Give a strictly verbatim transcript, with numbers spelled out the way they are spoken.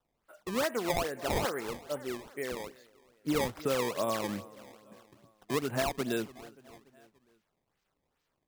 he had to write a diary of, of the experience. Yeah, so um, what had happened is